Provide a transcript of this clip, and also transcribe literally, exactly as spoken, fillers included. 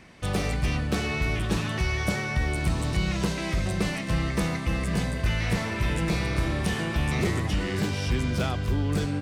Magicians are pulling